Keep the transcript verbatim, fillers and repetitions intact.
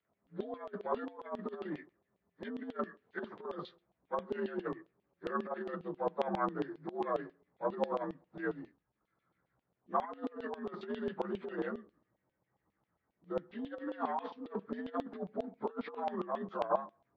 நூறு Indian express பத்திரிகையில் இரண்டாயிரத்து பத்தாம் ஆண்டு ஜூலை பதினோராம் தேதி நாளிதழில் வந்த செய்தி படிக்கிறேன். The T N A asked the P M to put pressure on Lanka